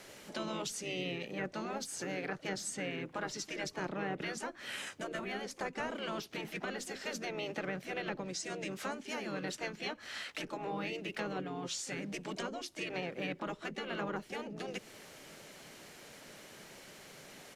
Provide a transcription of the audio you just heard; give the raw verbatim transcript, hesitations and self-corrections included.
A todos y, y a todas, eh, gracias eh, por asistir a esta rueda de prensa, donde voy a destacar los principales ejes de mi intervención en la Comisión de Infancia y Adolescencia, que, como he indicado a los eh, diputados, tiene eh, por objeto la elaboración de un